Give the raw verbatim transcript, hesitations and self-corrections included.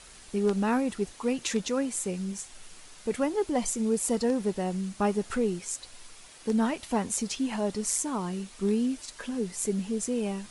They were married with great rejoicings, but when the blessing was said over them by the priest, the knight fancied he heard a sigh breathed close in his ear.